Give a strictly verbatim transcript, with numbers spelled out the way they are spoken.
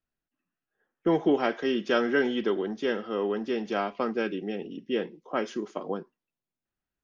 用户还可以将任意的文件和文件夹放在里面以便快速访问。